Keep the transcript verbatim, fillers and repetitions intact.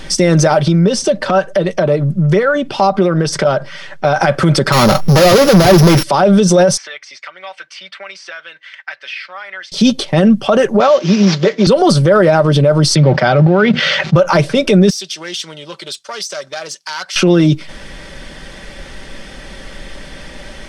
stands out. He missed a cut at, at a very popular missed cut uh, at Punta Cana. But other than that, he's made five of his last six. He's coming off a T twenty-seven at the Shriners. He can putt it well. He's he's almost very average in every single category. But I think in this situation, when you look at his price tag, that is actually